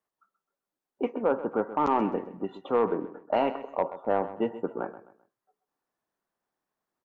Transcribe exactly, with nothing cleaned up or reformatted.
It was a profoundly disturbing act of self-discipline.